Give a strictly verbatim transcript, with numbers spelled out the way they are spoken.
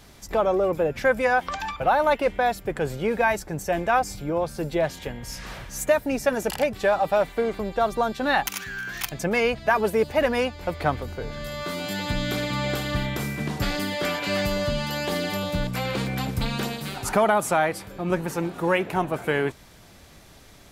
It's got a little bit of trivia, but I like it best because you guys can send us your suggestions. Stephanie sent us a picture of her food from Dove's Luncheonette, and to me, that was the epitome of comfort food. It's cold outside. I'm looking for some great comfort food.